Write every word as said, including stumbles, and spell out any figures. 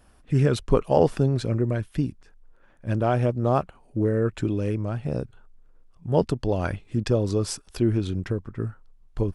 He has put all things under my feet, and I have not where to lay my head. Multiply, he tells us through his interpreter,